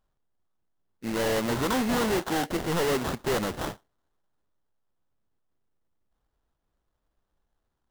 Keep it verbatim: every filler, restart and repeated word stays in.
É, mas eu não vi ali o que que rolou desse pênalti.